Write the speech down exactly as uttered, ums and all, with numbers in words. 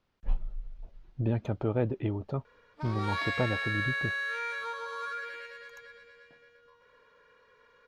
Bien qu'un peu raide et hautain, il ne manquait pas d'affabilité.